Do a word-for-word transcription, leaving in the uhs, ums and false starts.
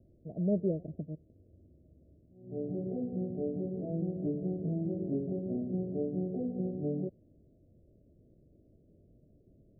mobil tersebut.